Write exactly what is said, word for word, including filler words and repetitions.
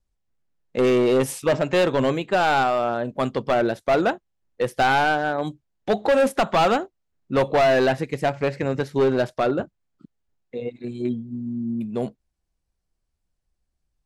Eh, es bastante ergonómica en cuanto para la espalda. Está un poco destapada, lo cual hace que sea fresca y no te sude de la espalda. Eh, y no,